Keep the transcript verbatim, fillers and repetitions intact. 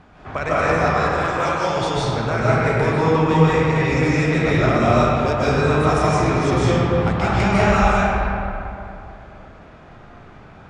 Parece famosos, ¿verdad? Que todo lo ve evidente que la verdad puede tener una fácil solución. Aquí nada.